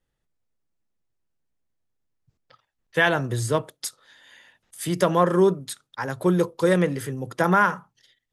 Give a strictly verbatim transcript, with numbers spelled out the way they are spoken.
فعلا بالظبط. في تمرد على كل القيم اللي في المجتمع.